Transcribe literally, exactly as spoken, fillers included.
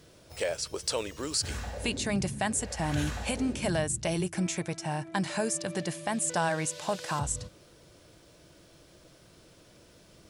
With Tony Bruschi. Featuring defense attorney, Hidden Killers daily contributor, and host of the Defense Diaries podcast.